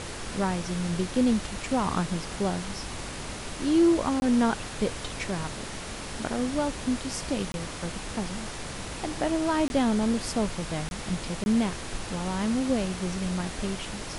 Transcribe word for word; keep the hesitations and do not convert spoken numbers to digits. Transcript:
rising and beginning to draw on his gloves. "You are not fit to travel, but are welcome to stay here for the present. Had better lie down on the sofa there and take a nap while I am away visiting my patients.